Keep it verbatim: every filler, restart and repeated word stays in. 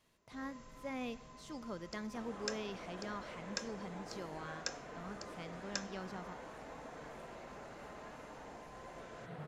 它在漱口的当下会不会还要含住很久啊？然后才能够让药效发？